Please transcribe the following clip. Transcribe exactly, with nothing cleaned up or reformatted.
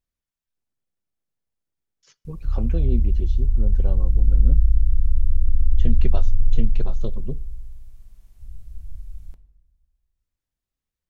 왜 이렇게 감정이입이 되지? 그런 드라마 보면은 재밌게 봤 재밌게 봤어 너도?